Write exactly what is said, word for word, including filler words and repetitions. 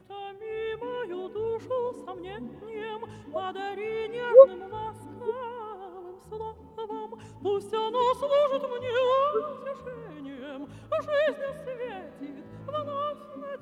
Томи мою душу сомнением, подари нежным ласковым словом, пусть оно служит мне утешением, жизнь светит вновь.